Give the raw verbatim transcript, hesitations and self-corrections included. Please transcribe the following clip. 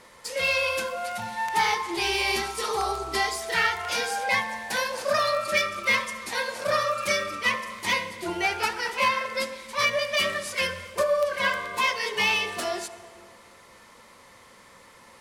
Sneeuw, het leert zo hoog, de straat is net een groot wit bed, een groot wit bed. En toen wij wakker werden, hebben wij geschreeuwd, hoera, hebben wij geschreeuwd.